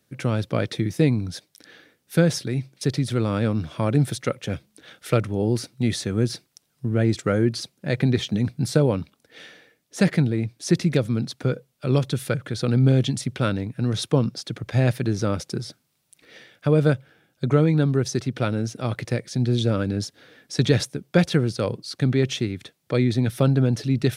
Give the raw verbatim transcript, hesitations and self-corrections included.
characterised by two things. Firstly, cities rely on hard infrastructure, flood walls, new sewers, raised roads, air conditioning, and so on. Secondly, city governments put a lot of focus on emergency planning and response to prepare for disasters. However, a growing number of city planners, architects and designers suggest that better results can be achieved by using a fundamentally different